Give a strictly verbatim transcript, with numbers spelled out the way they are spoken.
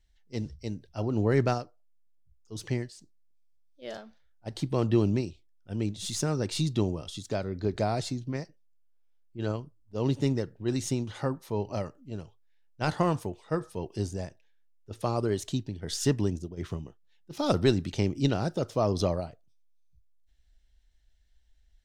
and and I wouldn't worry about those parents. Yeah. I'd keep on doing me. I mean, she sounds like she's doing well. She's got her good guy she's met. You know, the only thing that really seems hurtful, or, you know, not harmful, hurtful, is that the father is keeping her siblings away from her. The father really became, you know, I thought the father was all right.